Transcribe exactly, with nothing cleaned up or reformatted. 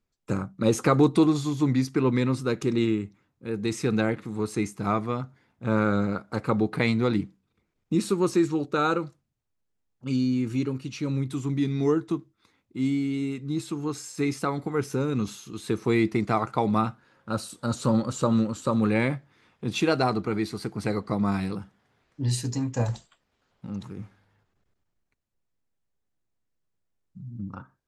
Tá. Mas acabou todos os zumbis, pelo menos daquele, eh, desse andar que você estava, ah, acabou caindo ali. Nisso vocês voltaram e viram que tinha muito zumbi morto. E nisso vocês estavam conversando. Você foi tentar acalmar a, su- a sua, a sua, mu- sua mulher. Tira dado pra ver se você consegue acalmar ela. Deixa eu tentar. Vamos ver. Vamos lá.